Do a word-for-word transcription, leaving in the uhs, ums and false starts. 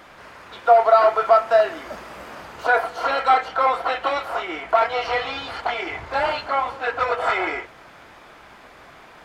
i dobra obywateli. Przestrzegać konstytucji, panie Zieliński, tej konstytucji.